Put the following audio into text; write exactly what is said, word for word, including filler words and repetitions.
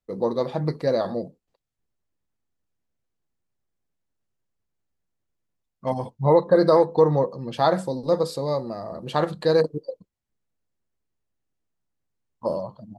برضه بحب الكاري عموما. اه، هو الكاري ده هو الكورم، مش عارف والله، بس هو ما مش عارف الكاري. اه.